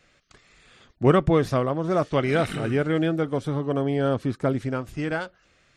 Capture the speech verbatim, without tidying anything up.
Bueno, pues hablamos de la actualidad. Ayer reunión del Consejo de Economía Fiscal y Financiera.